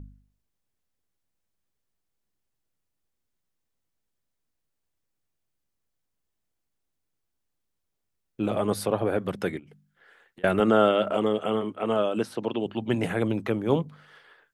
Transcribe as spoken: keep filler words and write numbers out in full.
لا انا الصراحه بحب ارتجل. يعني انا انا انا انا لسه برضو مطلوب مني حاجه من كام يوم.